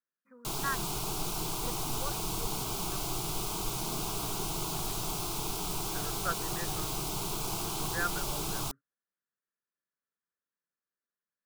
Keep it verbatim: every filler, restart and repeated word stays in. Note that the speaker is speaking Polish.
się uznanie, lecz miłości Przez ostatni miesiąc rozmawiamy o tym,